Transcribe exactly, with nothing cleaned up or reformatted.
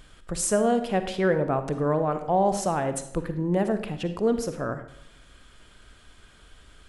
Priscilla kept hearing about the girl on all sides, but could never catch a glimpse of her.